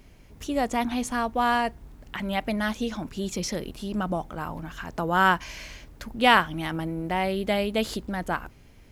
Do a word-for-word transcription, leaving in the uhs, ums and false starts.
พี่จะแจ้งให้ทราบว่าอันนี้เป็นหน้าที่ของพี่เฉยๆที่มาบอกเรานะคะแต่ว่าทุกอย่างเนี่ยมันได้ได้ได้คิดมาจาก